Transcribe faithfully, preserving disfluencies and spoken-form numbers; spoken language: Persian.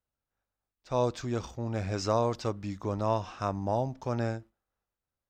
تا توی خون هزار تا بیگناه حمام کنه